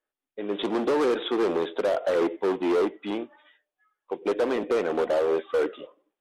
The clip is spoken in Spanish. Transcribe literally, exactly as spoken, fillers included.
En el segundo verso demuestra a Apple D I P completamente enamorado de Fergie.